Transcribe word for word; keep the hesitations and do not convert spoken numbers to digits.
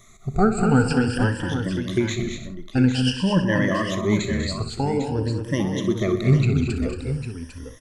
Apart from our three factors of limitation, an extraordinary observation is the fall of living things without injury to them.